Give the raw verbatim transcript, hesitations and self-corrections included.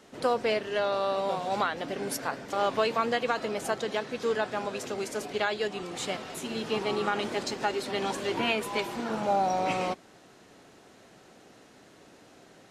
Per uh, Oman, per Muscat. Uh, poi quando è arrivato il messaggio di Alpitour abbiamo visto questo spiraglio di luce, missili che venivano intercettati sulle nostre teste, fumo.